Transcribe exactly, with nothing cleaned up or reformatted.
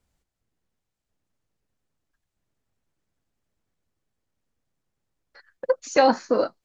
笑死了。